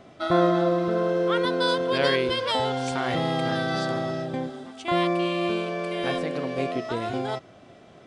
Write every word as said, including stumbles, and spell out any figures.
Very kind, kind song. I think it'll make your day.